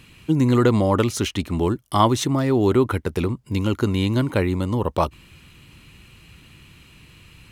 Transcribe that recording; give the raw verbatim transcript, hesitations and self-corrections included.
നിങ്ങളുടെ മോഡൽ സൃഷ്ടിക്കുമ്പോൾ, ആവശ്യമായ ഓരോ ഘട്ടത്തിലും നിങ്ങൾക്ക് നീങ്ങാൻ കഴിയുമെന്ന് ഉറപ്പാക്കുക.